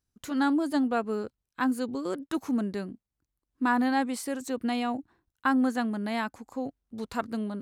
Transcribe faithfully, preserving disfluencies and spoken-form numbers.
सावथुना मोजांब्लाबो, आं जोबोद दुखु मोनदों, मानोना बिसोर जोबनायाव आं मोजां मोननाय आखुखौ बुथारदोंमोन।